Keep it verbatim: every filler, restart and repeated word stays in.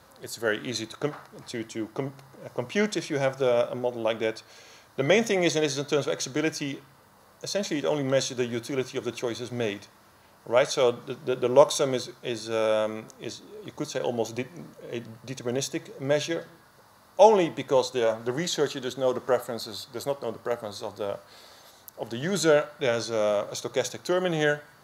It's very easy to com to, to com compute if you have the, a model like that. The main thing is, and this is in terms of accessibility, essentially it only measures the utility of the choices made, right? So the, the, the log sum is, is, um, is, you could say, almost de a deterministic measure, only because the, the researcher does, know the preferences, does not know the preferences of the, of the user. There's a, a stochastic term in here.